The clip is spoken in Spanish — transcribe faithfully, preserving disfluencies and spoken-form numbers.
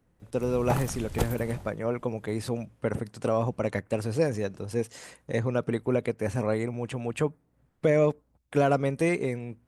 actor de doblaje, si lo quieres ver en español, como que hizo un perfecto trabajo para captar su esencia. Entonces, es una película que te hace reír mucho, mucho, pero claramente en